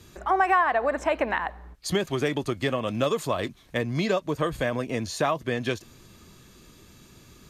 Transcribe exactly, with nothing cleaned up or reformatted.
Oh my God, I would have taken that. Smith was able to get on another flight and meet up with her family in South Bend just